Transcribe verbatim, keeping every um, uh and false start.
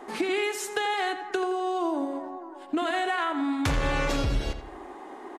Dijiste tú, no era amor.